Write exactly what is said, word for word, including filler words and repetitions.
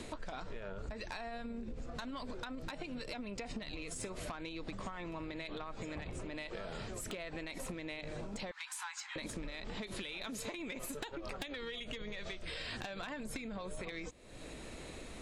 Fucker. Yeah. I, um, I'm not. I'm, I think. That, I mean, definitely, it's still funny. You'll be crying one minute, laughing the next minute, yeah. scared the next minute, terribly excited the next minute. Hopefully, I'm saying this. I'm kind of really giving it a big. Um, I haven't seen the whole series.